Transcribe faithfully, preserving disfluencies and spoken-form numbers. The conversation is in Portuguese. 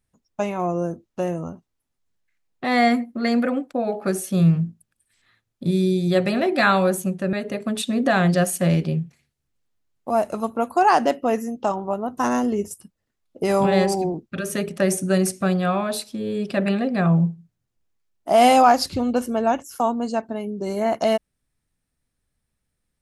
espanhola dela. É, lembra um pouco, assim. E é bem legal, assim, também vai ter continuidade a série. Ué, eu vou procurar depois, então, vou anotar na lista. É, acho que Eu, para você que está estudando espanhol, acho que, que é bem legal. é, eu acho que uma das melhores formas de aprender é